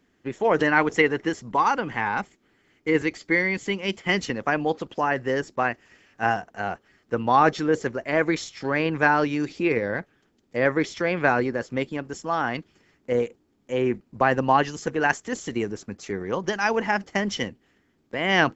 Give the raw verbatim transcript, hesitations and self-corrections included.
before, then I would say that this bottom half is experiencing a tension. If I multiply this by uh, uh, the modulus of every strain value here, every strain value that's making up this line, a, a by the modulus of elasticity of this material, then I would have tension. Bam!